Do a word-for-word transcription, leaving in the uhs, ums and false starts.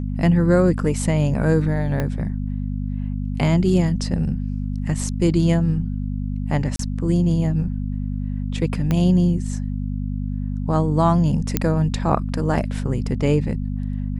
and heroically saying over and over, Andiantum, Aspidium, and Asplenium, Trichomanes, while longing to go and talk delightfully to David,